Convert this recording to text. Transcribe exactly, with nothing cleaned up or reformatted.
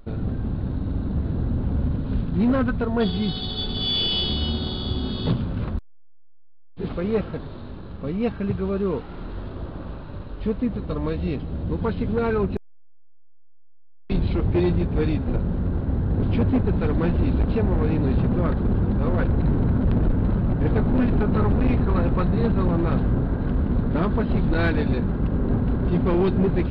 Не надо тормозить. Поехали. Поехали, говорю. Че ты-то тормозишь? Ну посигналил тебе, что впереди творится. Че ты-то тормозишь? Зачем аварийную ситуацию? Давай. Эта курица там выехала и подрезала нас. Там посигналили. Типа вот мы такие.